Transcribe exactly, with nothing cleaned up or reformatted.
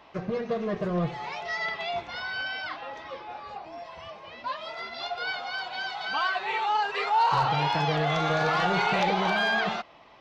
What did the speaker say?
doscientos metros. ¡Va, Diego, Diego!